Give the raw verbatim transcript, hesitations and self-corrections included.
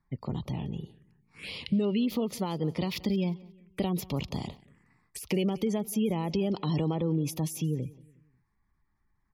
nekonatelný. Nový Volkswagen Crafter je transportér s klimatizací, rádiem a hromadou místa síly.